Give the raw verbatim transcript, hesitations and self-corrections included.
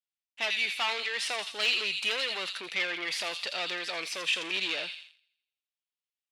Have you found yourself lately dealing with comparing yourself to others on social media?